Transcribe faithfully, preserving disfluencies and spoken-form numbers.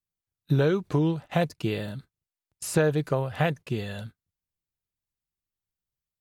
Low pull headgear, cervical headgear.